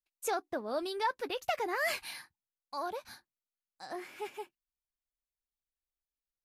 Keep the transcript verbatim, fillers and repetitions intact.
ちょっとウォーミングアップできたかな。あれ